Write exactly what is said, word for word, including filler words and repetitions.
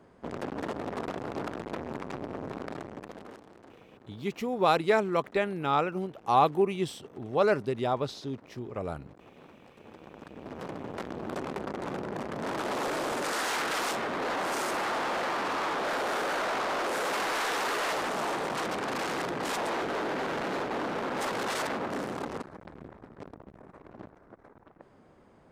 یہِ چھُ واریٛاہ لۄکٹٮ۪ن نالَن ہُنٛد آگُر یُس ویلر دٔریاوَس سۭتۍ چھُ رلان۔